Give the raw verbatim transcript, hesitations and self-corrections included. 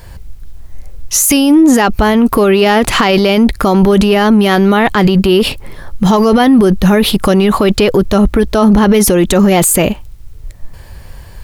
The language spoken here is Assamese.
চীন, Japan, Korea, Thailand, Cambodia, Myanmar আদি দেশ ভগৱান বুদ্ধৰ শিকনিৰ সৈতে ওতঃপ্ৰোতঃভাৱে জড়িত হৈ আছে।